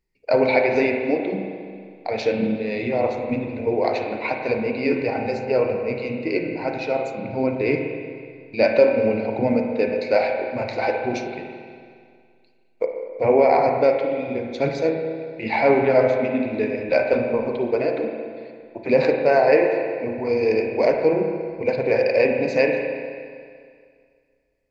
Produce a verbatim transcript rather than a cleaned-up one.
اول حاجه زي موته، علشان يعرف مين اللي هو، عشان حتى لما يجي يقضي على الناس دي او لما يجي ينتقم محدش يعرف ان هو اللي ايه اللي قتلهم، والحكومه ما ت- ما تلاحق ما تلاحقهوش وكده. فهو قعد بقى طول المسلسل بيحاول يعرف مين اللي اللي قتل مراته وبناته، وفي الاخر بقى عرف و- وقتله، وفي الاخر الناس عرفت